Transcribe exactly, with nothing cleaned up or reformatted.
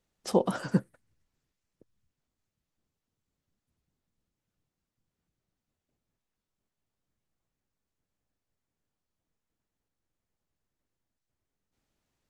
错。